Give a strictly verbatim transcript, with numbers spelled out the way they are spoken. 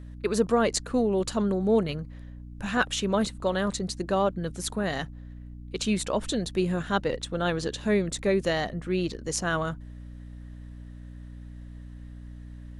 It was a bright, cool autumnal morning. Perhaps she might have gone out into the garden of the square. It used often to be her habit when I was at home to go there and read at this hour.